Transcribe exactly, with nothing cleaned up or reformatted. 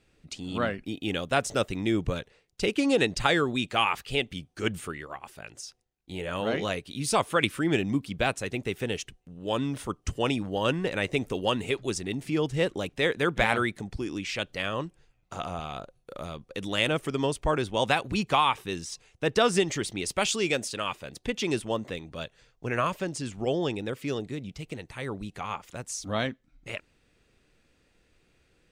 team. Right. You know, that's nothing new, but taking an entire week off can't be good for your offense. You know, right. like you saw Freddie Freeman and Mookie Betts. I think they finished one for twenty-one, and I think the one hit was an infield hit. Like their their battery yeah. completely shut down. Uh, uh, Atlanta for the most part as well. That week off is that does interest me, especially against an offense. Pitching is one thing, but when an offense is rolling and they're feeling good, you take an entire week off. That's right, man.